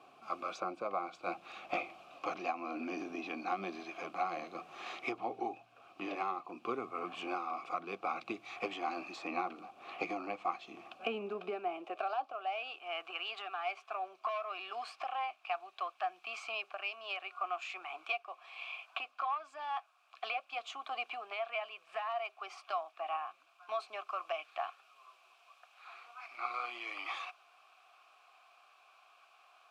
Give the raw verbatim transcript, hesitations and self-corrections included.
abbastanza vasta, e parliamo del mese di gennaio, mese di febbraio, ecco, che poi oh, bisognava comporre, però bisognava fare le parti e bisognava insegnarle, e che non è facile. E indubbiamente, tra l'altro lei eh, dirige, maestro, un coro illustre che ha avuto tantissimi premi e riconoscimenti. Ecco, che cosa le è piaciuto di più nel realizzare quest'opera, Monsignor Corbetta? Non lo io.